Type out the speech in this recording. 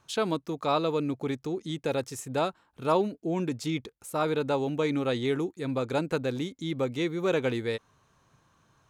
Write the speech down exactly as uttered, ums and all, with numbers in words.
ಪಕ್ಷ ಮತ್ತು ಕಾಲವನ್ನು ಕುರಿತು ಈತ ರಚಿಸಿದ ರೌಮ್ ಊಂಡ್ ಜೀಟ್ ಸಾವಿರದ ಒಂಬೈನೂರ ಏಳು, ಎಂಬ ಗ್ರಂಥದಲ್ಲಿ ಈ ಬಗ್ಗೆ ವಿವರಗಳಿವೆ.